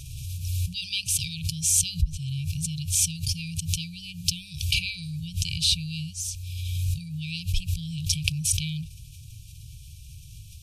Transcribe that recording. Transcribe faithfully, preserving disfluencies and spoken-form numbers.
What makes the article so pathetic is that it's so clear that they really don't care what the issue is or why people have taken a stand.